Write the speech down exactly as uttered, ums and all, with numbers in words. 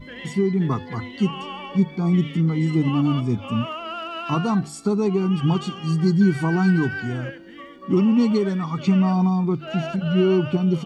Söyleyeyim bak bak git. Git ben gittim ben izledim analiz ettim. Adam stada gelmiş maçı izlediği falan yok ya. Önüne geleni hakeme ana küfür diyor. Kendi